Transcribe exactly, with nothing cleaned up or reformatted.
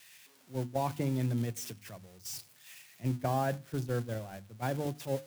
were walking in the midst of troubles, and God preserved their lives. The Bible told,